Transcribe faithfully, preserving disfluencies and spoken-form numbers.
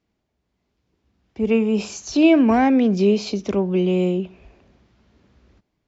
перевести маме десять рублей